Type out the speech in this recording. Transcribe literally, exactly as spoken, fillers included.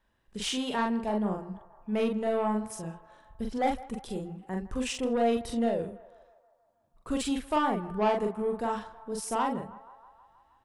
The Shee-an Gannon made no answer, but left the king and pushed away to know. Could he find why the Gruagach was silent?